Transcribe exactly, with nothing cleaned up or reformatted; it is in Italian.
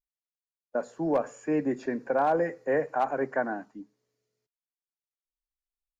La sua sede centrale è a Recanati.